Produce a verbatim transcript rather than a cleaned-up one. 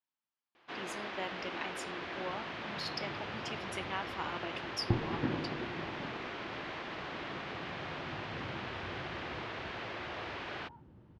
Diese werden dem einzelnen Ohr und der kognitiven Signalverarbeitung zugeordnet.